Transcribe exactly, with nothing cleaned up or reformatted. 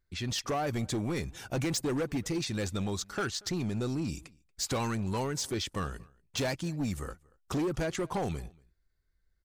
striving to win against their reputation as the most cursed team in the league. Starring Lawrence Fishburne, Jackie Weaver, Cleopatra Coleman,